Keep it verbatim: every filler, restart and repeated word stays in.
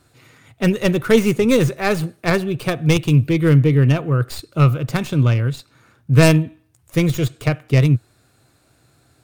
And and the crazy thing is, as as we kept making bigger and bigger networks of attention layers, then things just kept getting